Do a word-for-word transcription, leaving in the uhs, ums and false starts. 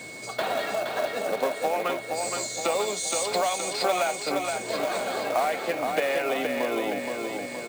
The performance so scrum-tralatant, I can barely move.